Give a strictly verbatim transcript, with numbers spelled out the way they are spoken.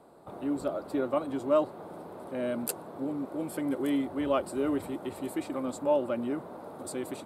use that to your advantage as well. Um, one one thing that we we like to do, if you if you're fishing on a small venue, let's say you're fishing